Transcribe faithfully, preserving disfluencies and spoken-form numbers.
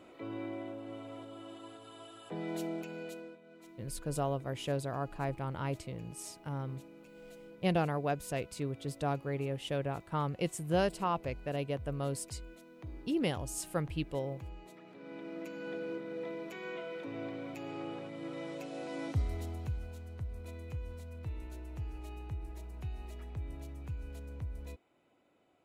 because all of our shows are archived on iTunes um, and on our website too, which is dog radio show dot com. It's the topic that I get the most emails from people.